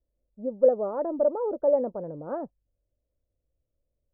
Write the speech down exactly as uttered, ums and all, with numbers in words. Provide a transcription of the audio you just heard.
இவ்வளவு ஆடம்பரமா ஒரு கல்யாணம் பண்ணணுமா?